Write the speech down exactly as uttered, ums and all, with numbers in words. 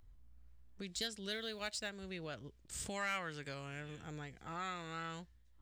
We just literally watched that movie, what, four hours ago, and I'm like, I don't know.